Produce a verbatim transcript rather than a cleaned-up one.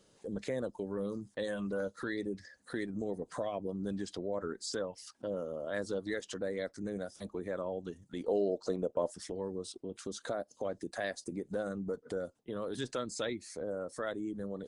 mechanical room and uh, created created more of a problem than just the water itself. Uh, as of yesterday afternoon, I think we had all the, the oil cleaned up off the floor, was which was quite, quite the task to get done. But, uh, you know, it was just unsafe uh, Friday evening when it